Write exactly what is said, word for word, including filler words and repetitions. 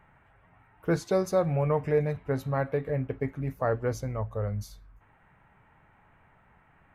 Crystals are monoclinic, prismatic, and typically fibrous in occurrence.